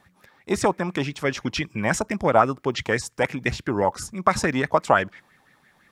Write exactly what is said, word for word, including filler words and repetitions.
Esse é o tema que a gente vai discutir nessa temporada do podcast Tech Leadership Rocks, em parceria com a Tribe.